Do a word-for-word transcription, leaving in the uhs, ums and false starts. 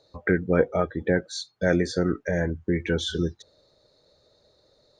Constructed by architects Alison and Peter Smith.